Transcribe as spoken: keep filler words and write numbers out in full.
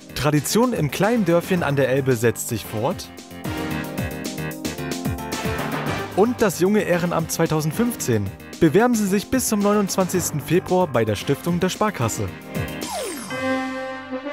Tradition im kleinen Dörfchen an der Elbe setzt sich fort. Und das junge Ehrenamt zweitausendfünfzehn. Bewerben Sie sich bis zum neunundzwanzigsten Februar bei der Stiftung der Sparkasse.